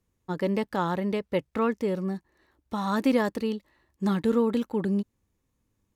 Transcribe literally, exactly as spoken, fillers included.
മകന്റെ കാറിന്റെ പെട്രോൾ തീർന്ന് പാതിരാത്രിയിൽ നടുറോഡിൽ കുടുങ്ങി.